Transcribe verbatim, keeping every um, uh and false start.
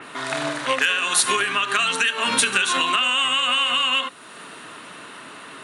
Ideą swój ma każdy on czy też ona.